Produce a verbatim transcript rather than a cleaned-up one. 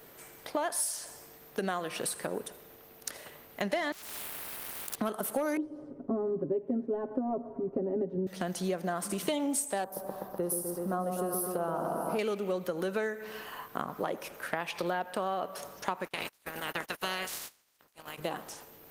plus the malicious code. And then, well, of course, on the victim's laptop, you can imagine plenty of nasty things that this malicious uh, payload will deliver, uh, like crash the laptop, propagate to another device, something like that.